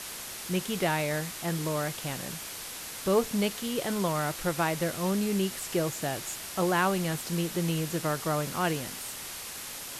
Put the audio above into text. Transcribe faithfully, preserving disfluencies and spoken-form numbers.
Nikki Dyer, and Laura Cannon. Both Nikki and Laura provide their own unique skill sets, allowing us to meet the needs of our growing audience.